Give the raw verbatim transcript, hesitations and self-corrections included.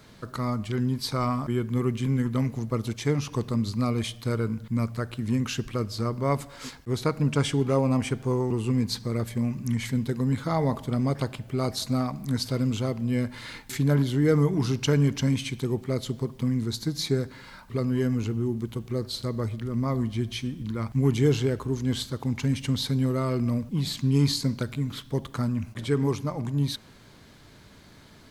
Taka dzielnica jednorodzinnych domków, bardzo ciężko tam znaleźć teren na taki większy plac zabaw. W ostatnim czasie udało nam się porozumieć z parafią Świętego Michała, która ma taki plac na Starym Żabnie. Finalizujemy użyczenie części tego placu pod tą inwestycję. Planujemy, że byłby to plac zabaw i dla małych dzieci, i dla młodzieży, jak również z taką częścią senioralną i z miejscem takich spotkań, gdzie można ognisko.